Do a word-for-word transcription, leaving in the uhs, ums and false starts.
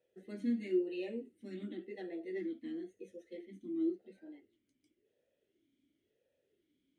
Las fuerzas de Uriel fueron rápidamente derrotadas y sus jefes tomados prisioneros.